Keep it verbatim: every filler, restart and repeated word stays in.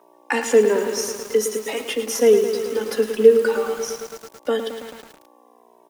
Athenas is the patron saint not of new cars, but